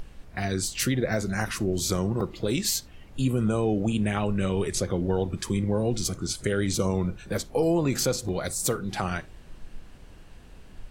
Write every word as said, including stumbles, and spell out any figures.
as treated as an actual zone or place, even though we now know it's like a world between worlds. It's like this fairy zone that's only accessible at certain time.